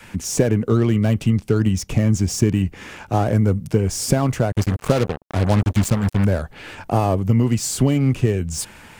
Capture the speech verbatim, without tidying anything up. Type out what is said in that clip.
It's set in early nineteen thirties Kansas City, uh, and the, the soundtrack is incredible. I wanted to do something from there. Uh, the movie Swing Kids